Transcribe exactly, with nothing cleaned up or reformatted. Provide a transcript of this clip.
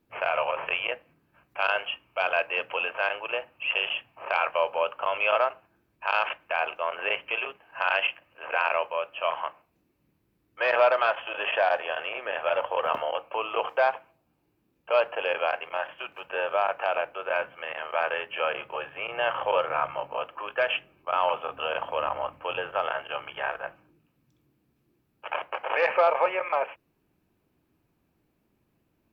سرآغاز سید، پنج بلده پل زنگوله، شش سروآباد کامیاران، هفت دلگان زهکلود، هشت زهرآباد چاهان. محور مسدود شهریانی، محور خرم‌آباد پل لختر. تا اطلاع بعدی مسدود بوده و تردد از محور جایگزین خرم‌آباد کودشت و آزادراه خرم‌آباد پل زال انجام می‌گردد. محورهای مسدود